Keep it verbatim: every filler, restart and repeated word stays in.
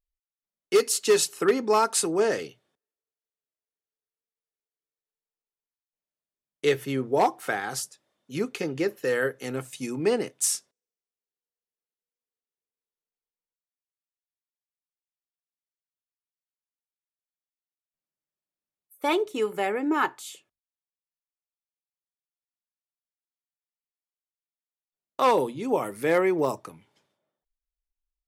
It's just three blocks away. If you walk fast, you can get there in a few minutes. Thank you very much. Oh, you are very welcome.